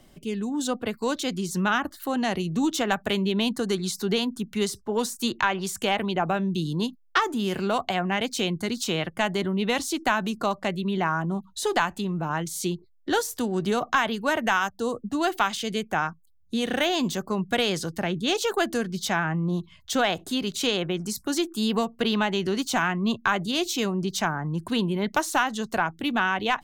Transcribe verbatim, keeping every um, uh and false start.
che l'uso precoce di smartphone riduce l'apprendimento degli studenti più esposti agli schermi da bambini, a dirlo è una recente ricerca dell'Università Bicocca di Milano su dati invalsi. Lo studio ha riguardato due fasce d'età, il range compreso tra i dieci e i quattordici anni, cioè chi riceve il dispositivo prima dei dodici anni a dieci e undici anni, quindi nel passaggio tra primaria